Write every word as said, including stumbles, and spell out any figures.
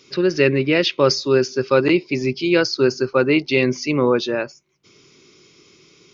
طول زندگیش با سوء استفاده فیزیکی یا سوء استفاده جنسی مواجه است.